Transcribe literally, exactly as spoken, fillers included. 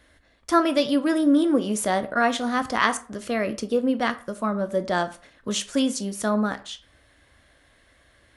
Tell me that you really mean what you said, or I shall have to ask the fairy to give me back the form of the dove, which pleased you so much."